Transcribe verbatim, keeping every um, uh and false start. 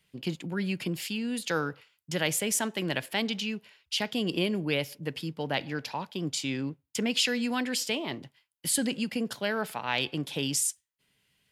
Were you confused, or did I say something that offended you? Checking in with the people that you're talking to to make sure you understand so that you can clarify in case